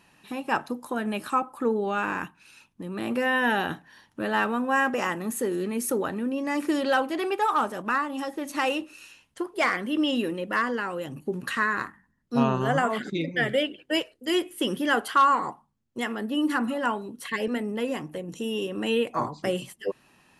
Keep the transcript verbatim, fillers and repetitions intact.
ให้กับทุกคนในครอบครัวหรือแม่ก็เวลาว่างๆไปอ่านหนังสือในสวนนู่นนี่นั่นคือเราจะได้ไม่ต้องออกจากบ้านนี่ค่ะคือใช้ทุกอย่างที่มีอยู่ในบ้านเราอย่างคุ้มค่าอือ๋อมแล้วเราโอเคทำขึ้นมาด้วยด้วยด้วยสิ่งที่เราชอบเนี่ยมันยิ่งทำให้เราใช้มันได้อย่างเต็มที่ไม่โอเค ออกไป